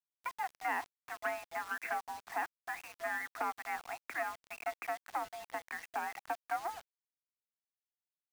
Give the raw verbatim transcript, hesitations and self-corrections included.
Thus, the range of a trouble cup where he very prominently drills the entrance on the underside of the room.